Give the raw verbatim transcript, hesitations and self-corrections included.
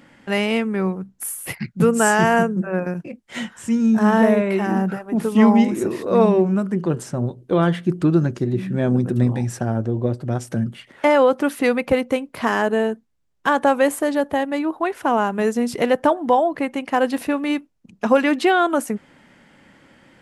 Prêmio, do Sim, nada. sim, Ai, velho. cara, é O muito bom filme, esse oh, filme. não tem condição. Eu acho que tudo naquele filme é É muito muito bem bom. pensado. Eu gosto bastante. É outro filme que ele tem cara. Ah, talvez seja até meio ruim falar, mas gente, ele é tão bom que ele tem cara de filme hollywoodiano, assim.